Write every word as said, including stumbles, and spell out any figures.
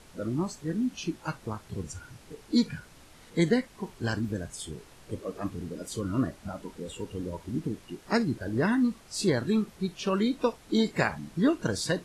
dai nostri amici a quattro zampe, i cani. Ed ecco la rivelazione, che poi tanto rivelazione non è, dato che è sotto gli occhi di tutti. Agli italiani si è rimpicciolito il cane. Gli oltre sette